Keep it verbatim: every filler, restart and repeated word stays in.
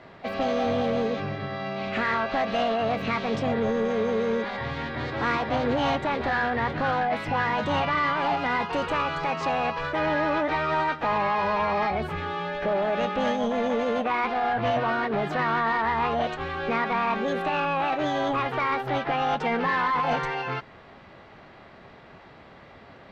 How could this happen to me? I've been hit and thrown, of course. Why did I not detect the chip through the force? Could it be that Obi-Wan was right? Now that he's dead, he has vastly greater might.